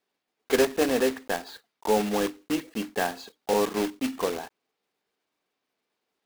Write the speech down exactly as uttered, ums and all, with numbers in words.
Crecen erectas, como epífitas o rupícolas.